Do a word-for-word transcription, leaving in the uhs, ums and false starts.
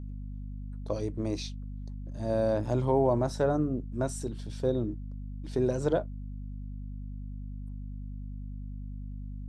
طيب ماشي. آه هل هو مثلا مثل في فيلم الفيل الأزرق؟